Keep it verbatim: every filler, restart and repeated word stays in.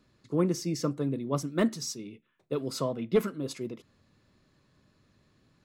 He's going to see something that he wasn't meant to see that will solve a different mystery that he